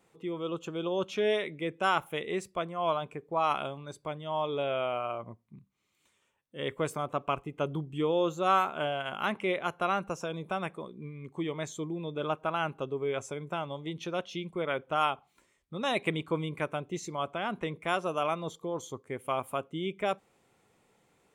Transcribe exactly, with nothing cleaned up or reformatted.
veloce veloce. Getafe e Espanyol, anche qua un Espanyol e questa è un'altra partita dubbiosa. Eh, anche Atalanta Salernitana, in cui ho messo l'uno dell'Atalanta, dove la Salernitana non vince da cinque, in realtà non è che mi convinca tantissimo. L'Atalanta è in casa dall'anno scorso che fa fatica,